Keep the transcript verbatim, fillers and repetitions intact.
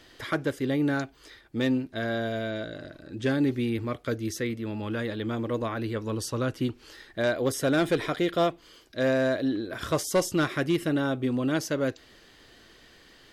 تحدث إلينا من جانب مرقد سيدي ومولاي الإمام الرضا عليه أفضل الصلاة والسلام. في الحقيقة خصصنا حديثنا بمناسبة